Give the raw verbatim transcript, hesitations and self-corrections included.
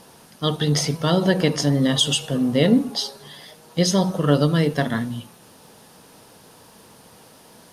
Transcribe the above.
El principal d'aquests enllaços pendents és el corredor mediterrani.